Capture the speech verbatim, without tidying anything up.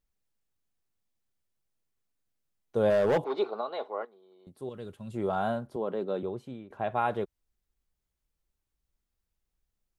对，我估计可能那会儿你做这个程序员，做这个游戏开发这